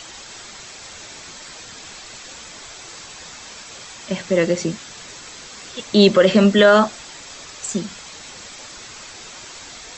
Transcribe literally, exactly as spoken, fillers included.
Espero que sí. Y por ejemplo, sí.